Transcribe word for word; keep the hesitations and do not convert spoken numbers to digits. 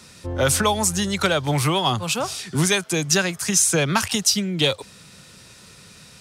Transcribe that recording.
Euh, Florence Di Nicolas, bonjour. Bonjour. Vous êtes directrice marketing